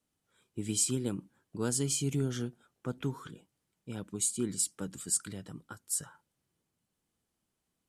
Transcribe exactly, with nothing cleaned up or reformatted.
Весельем глаза Сережи потухли и опустились под взглядом отца.